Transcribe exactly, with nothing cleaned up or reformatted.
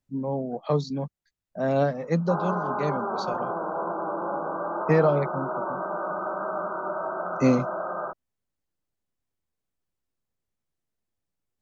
وحزنه. آه، ادى دور جامد بصراحة. ايه رأيك انت فيه؟ ايه.